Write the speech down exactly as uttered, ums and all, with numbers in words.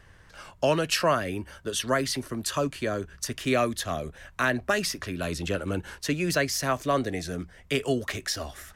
on a train that's racing from Tokyo to Kyoto. And basically, ladies and gentlemen, to use a South Londonism, it all kicks off.